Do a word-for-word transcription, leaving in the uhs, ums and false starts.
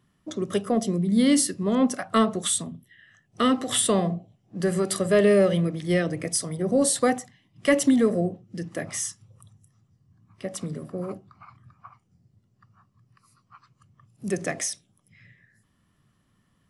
le précompte immobilier s'augmente à un pour cent. un pour cent de votre valeur immobilière de quatre cent mille euros, soit quatre mille euros de taxes. quatre mille euros de taxes.